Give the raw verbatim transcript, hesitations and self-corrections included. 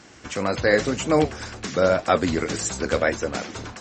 ቸውን አስተያየቶች ነው። በአብይ ርዕስ ዘገባ ይዘናል።